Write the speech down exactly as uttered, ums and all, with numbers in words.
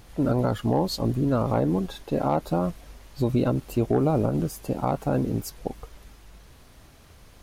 Engagements am Wiener Raimundtheater sowie am Tiroler Landestheater in Innsbruck.